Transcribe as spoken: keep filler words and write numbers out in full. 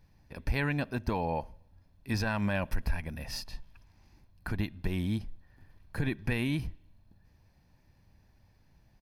Appearing at the door is our male protagonist. Could it be? Could it be?